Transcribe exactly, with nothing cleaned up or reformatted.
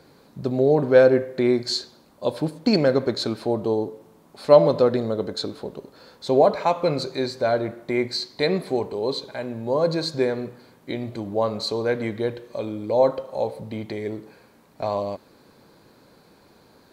the mode where it takes a fifty megapixel photo from a thirteen megapixel photo. So what happens is that it takes ten photos and merges them into one so that you get a lot of detail. Uh,